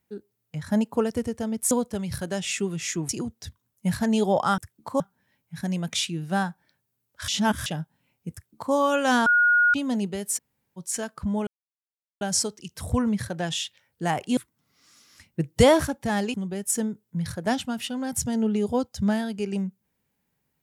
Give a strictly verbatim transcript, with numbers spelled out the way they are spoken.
איך אני קולטת את המציאות מחדש שוב ושוב. מציאות, איך אני רואה את כל, איך אני מקשיבה, חשכה, את כל האנשים אני בעצם רוצה כמו לעשות איתחול מחדש, להעיר. ודרך התהליך אנחנו בעצם מחדש מאפשרים לעצמנו לראות מה הרגלים.